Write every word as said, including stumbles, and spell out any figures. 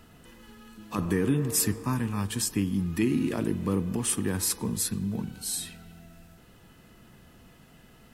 aderând, se pare, la aceste idei ale bărbosului ascuns în munți.